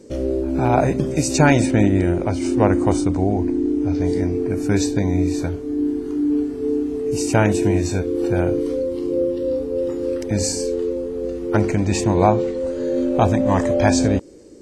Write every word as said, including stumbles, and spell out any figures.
Uh, it, it's changed me uh, right across the board, I think. And the first thing is, uh, it's changed me is that uh, is unconditional love. I think my capacity